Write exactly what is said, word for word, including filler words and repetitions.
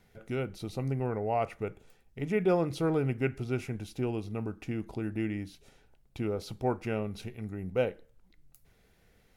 good. So something we're going to watch. But A J Dillon certainly in a good position to steal those number two clear duties to uh, support Jones in Green Bay.